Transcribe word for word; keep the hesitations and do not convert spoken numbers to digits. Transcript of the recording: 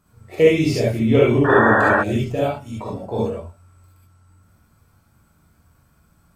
Heidi se afilió al grupo como tecladista y como coro.